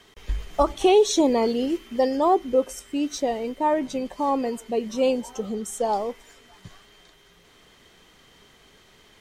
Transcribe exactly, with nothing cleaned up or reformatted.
Occasionally, the notebooks feature encouraging comments by James to himself.